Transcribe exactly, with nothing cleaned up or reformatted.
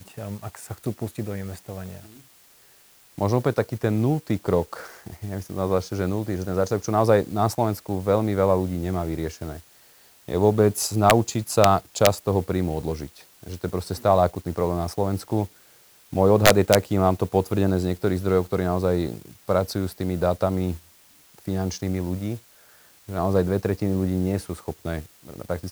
ak sa chcú pustiť do investovania? Možno opäť taký ten nultý krok, ja by som nazval ešte, že nultý, že ten začiatok, čo naozaj na Slovensku veľmi veľa ľudí nemá vyriešené, je vôbec naučiť sa časť toho príjmu odložiť. Že to je proste stále akutný problém na Slovensku. Môj odhad je taký, mám to potvrdené z niektorých zdrojov, ktorí naozaj pracujú s tými dátami finančnými ľudí, že naozaj dve tretiny ľudí nie sú schopné prakticky